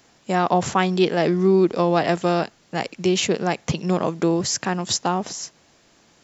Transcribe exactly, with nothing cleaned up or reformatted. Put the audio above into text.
yeah or find it like rude or whatever like they should like take note of those kind of stuffs